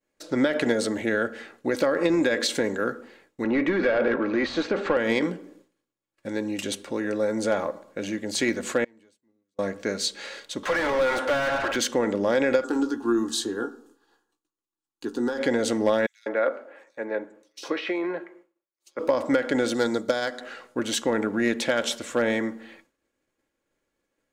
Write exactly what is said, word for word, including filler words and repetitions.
the mechanism here with our index finger. When you do that, it releases the frame, and then you just pull your lens out. As you can see, the frame just moves like this. So putting the lens back, we're just going to line it up into the grooves here, get the mechanism lined up, and then pushing the slip-off mechanism in the back, we're just going to reattach the frame